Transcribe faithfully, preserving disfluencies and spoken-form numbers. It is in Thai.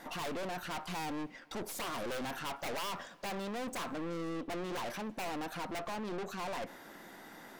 ภัยด้วยนะคะแทนทุกฝ่ายเลยนะครับแต่ว่าตอนนี้เนื่องจากมันมีมันมีหลายขั้นตอนนะครับแล้วก็มีลูกค้าหลาย